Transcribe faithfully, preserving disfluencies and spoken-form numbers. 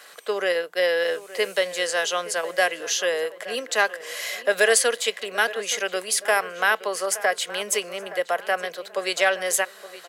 który tym będzie zarządzał Dariusz Klimczak. W resorcie klimatu i środowiska ma pozostać między innymi departament odpowiedzialny za